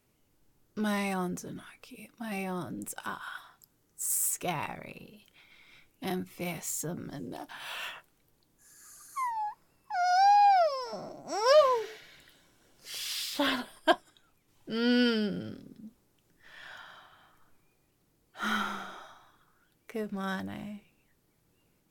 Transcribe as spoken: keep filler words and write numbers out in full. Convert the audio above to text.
My yawns are not cute. My yawns are scary and fearsome and shut up. Mm. Good morning.